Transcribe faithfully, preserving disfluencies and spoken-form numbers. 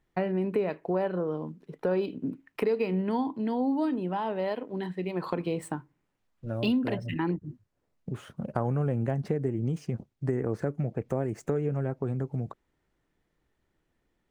Totalmente de acuerdo. Estoy, creo que no, no hubo ni va a haber una serie mejor que esa. No, claro. Impresionante. Uf, a uno le engancha desde el inicio. De, o sea, como que toda la historia uno le va cogiendo como